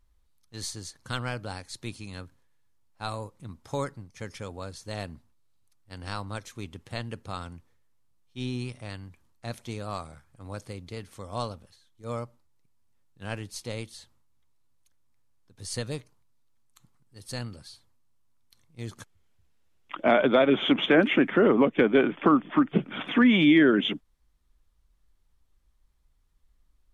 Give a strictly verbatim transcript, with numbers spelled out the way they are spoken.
This is Conrad Black speaking of how important Churchill was then and how much we depend upon he and F D R and what they did for all of us, Europe, the United States, the Pacific. It's endless. Here's uh, that is substantially true. Look, uh, the, for, for three years,